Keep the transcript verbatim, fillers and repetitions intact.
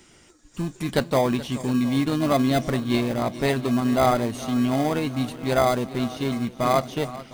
Tutti i cattolici condividono la mia preghiera per domandare al Signore di ispirare pensieri di pace